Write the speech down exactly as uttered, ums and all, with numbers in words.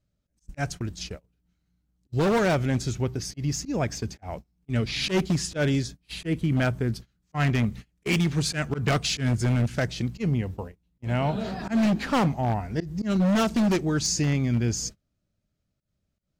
That's what it showed. Lower evidence is what the C D C likes to tout. You know, shaky studies, shaky methods, finding eighty percent reductions in infection. Give me a break, you know? I mean, come on. You know, nothing that we're seeing in this